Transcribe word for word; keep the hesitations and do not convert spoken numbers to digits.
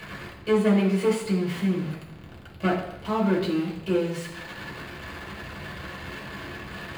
is an existing thing, but poverty is